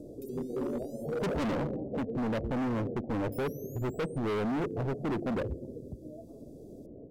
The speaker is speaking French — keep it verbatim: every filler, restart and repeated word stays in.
Cependant, continue la première info qu'on a faite, je crois qu'il aurait mieux arrêter le combat.